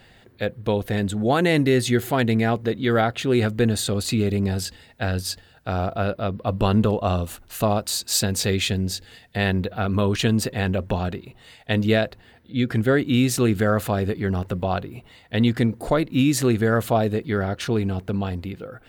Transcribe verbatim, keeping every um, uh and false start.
at both ends. One end is you're finding out that you actually have been associating as as uh, a, a bundle of thoughts, sensations, and emotions, and a body. And yet you can very easily verify that you're not the body. And you can quite easily verify that you're actually not the mind either.